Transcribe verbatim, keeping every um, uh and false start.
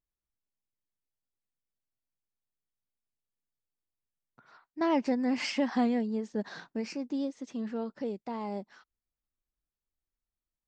那真的是很有意思，我是第一次听说可以带